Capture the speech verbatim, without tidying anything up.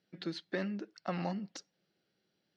to spend a month